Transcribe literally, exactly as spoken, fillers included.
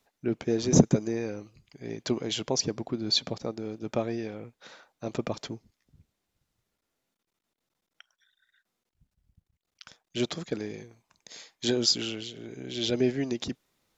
Le P S G cette année, euh, et, tout- et je pense qu'il y a beaucoup de supporters de, de Paris euh, un peu partout. Je trouve qu'elle est. je- je- je- J'ai jamais vu une équipe